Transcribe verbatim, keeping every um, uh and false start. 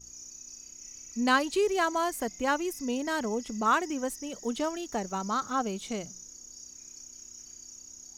નાઇજીરિયામાં સત્યાવીસ મેના રોજ બાળ દિવસની ઉજવણી કરવામાં આવે છે.